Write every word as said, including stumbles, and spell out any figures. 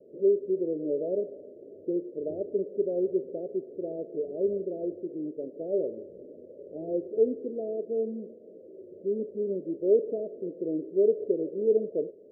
Jetzt wieder ein Wort des Verwaltungsgebäudes Stadtstraße einunddreißig in Sankt Gallen. Als Unterlagen dient Ihnen die Botschaft und der Entwurf der Regierung vom